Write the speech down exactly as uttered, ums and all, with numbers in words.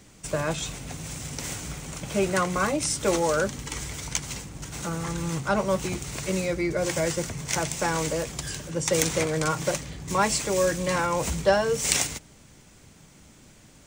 stash. Okay, now my store, um, I don't know if you, any of you other guys have, have found it, the same thing or not, but my store now does